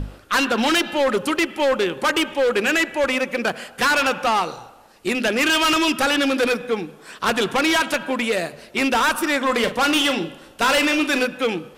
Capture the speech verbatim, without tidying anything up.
அந்த முனைப்போடு துடிப்போடு படிப்போடு நினைப்போடு இருக்கின்ற காரணத்தால் இந்த நிறுவனமும் தலை நிமிர்ந்து நிற்கும். அதில் பணியாற்றக்கூடிய இந்த ஆசிரியர்களுடைய பணியும் தலை நிமிர்ந்து நிற்கும்.